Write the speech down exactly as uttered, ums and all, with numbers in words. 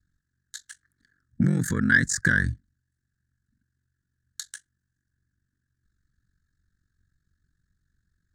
Moon for night sky.